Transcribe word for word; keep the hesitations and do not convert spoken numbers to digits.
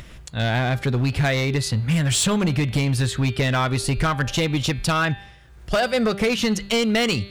uh, after the week hiatus. And man, there's so many good games this weekend. Obviously, conference championship time, playoff implications in many.